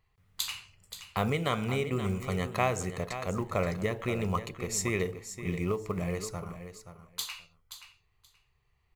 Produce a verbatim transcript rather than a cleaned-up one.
Amina Mnidu ni mfanyakazi katika duka la Jacqueline Mwakipesile lililopo Dar es Salaam.